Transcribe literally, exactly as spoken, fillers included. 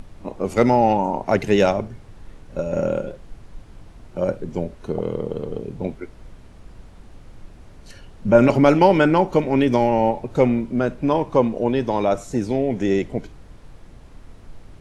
vraiment agréable. Euh, ouais, donc, euh, donc, ben normalement maintenant comme on est dans, comme maintenant comme on est dans la saison des compétitions